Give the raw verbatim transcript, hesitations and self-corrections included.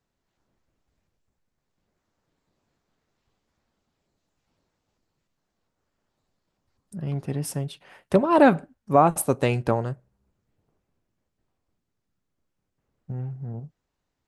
É interessante. Tem uma área vasta até então, né? Uhum.